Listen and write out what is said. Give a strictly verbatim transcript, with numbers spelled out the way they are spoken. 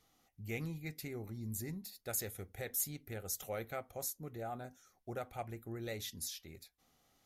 Gängige Theorien sind, dass er für Pepsi, Perestroika, Postmoderne oder Public Relations steht.